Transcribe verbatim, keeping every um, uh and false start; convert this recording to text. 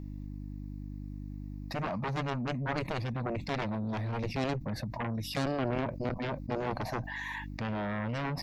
Sí, no, aparte que vos viste ese tipo de historia con las religiones, por eso por religión no me iba a casar, pero no,